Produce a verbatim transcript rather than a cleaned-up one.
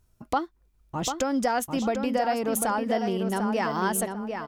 ಅಪ್ಪ, ಅಷ್ಟೊಂದ್ ಜಾಸ್ತಿ ಬಡ್ಡಿದರ ಇರೋ ಸಾಲದಲ್ಲಿ ನಮ್ಗೆ ಆಸಕ್ತಿ